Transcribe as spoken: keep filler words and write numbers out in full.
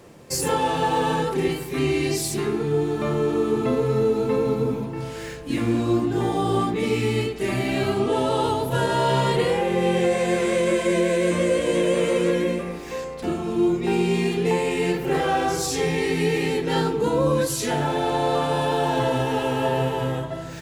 Sacrifício e o nome teu louvarei. Tu me livraste da angústia.